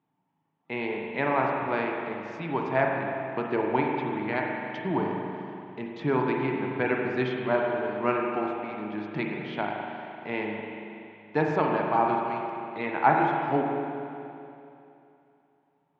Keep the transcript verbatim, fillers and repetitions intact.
and analyze the play and see what's happening, but they'll wait to react to it until they get in a better position rather than running full speed and just taking a shot. And that's something that bothers me, and I just hope